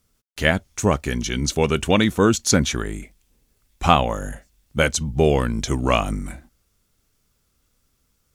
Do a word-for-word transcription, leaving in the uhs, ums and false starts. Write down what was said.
Cat truck engines for the twenty-first century. Power that's born to run.